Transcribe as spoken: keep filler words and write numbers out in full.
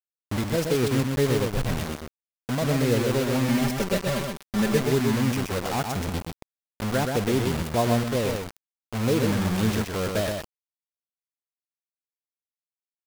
Because there was no cradle to put him in, the mother made a little warm nest at the end, and the big wooden manger for the oxen to eat, and wrapped the baby in swaddling clothes, and laid him in the manger for a bed.